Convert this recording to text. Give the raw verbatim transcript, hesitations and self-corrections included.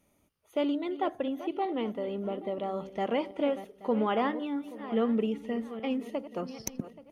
Se alimenta principalmente de invertebrados terrestres como arañas, lombrices e insectos.